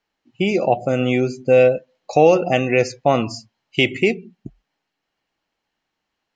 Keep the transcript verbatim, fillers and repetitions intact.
He often used the call and response, Hip hip!